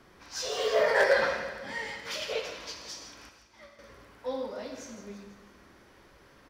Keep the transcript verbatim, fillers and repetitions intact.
Oh, I see.